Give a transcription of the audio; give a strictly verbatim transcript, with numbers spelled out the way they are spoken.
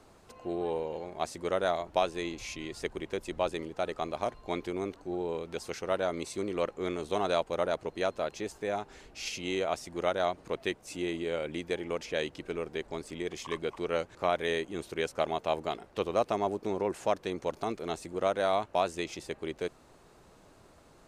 cu asigurarea bazei și securității bazei militare Kandahar, continuând cu desfășurarea misiunilor în zona de apărare apropiată acesteia și asigurarea protecției liderilor și a echipelor de consiliere și legătură care instruiesc armata afgană. Totodată am avut un rol foarte important în asigurarea bazei și securității